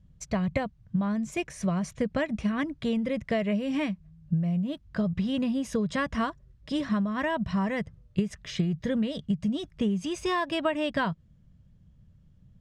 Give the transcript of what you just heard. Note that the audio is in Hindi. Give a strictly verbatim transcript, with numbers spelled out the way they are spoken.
स्टार्टअप मानसिक स्वास्थ्य पर ध्यान केंद्रित कर रहे हैं। मैंने कभी नहीं सोचा था कि हमारा भारत इस क्षेत्र में इतनी तेजी से आगे बढ़ेगा।